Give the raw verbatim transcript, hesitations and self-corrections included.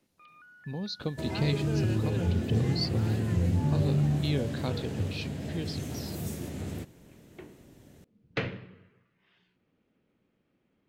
Most complications are common to those of other ear cartilage piercings.